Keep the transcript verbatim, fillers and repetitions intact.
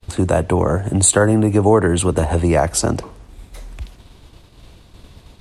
to that door and starting to give orders with a heavy accent.